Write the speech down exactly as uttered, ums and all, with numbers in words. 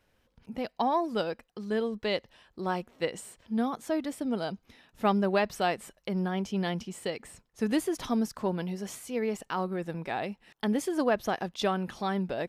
They all look a little bit like this, not so dissimilar from the websites in nineteen ninety-six. So this is Thomas Corman, who's a serious algorithm guy. And this is a website of John Kleinberg.